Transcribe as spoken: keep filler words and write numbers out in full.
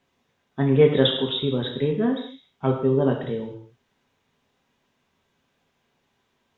En lletres cursives gregues, al peu de la creu.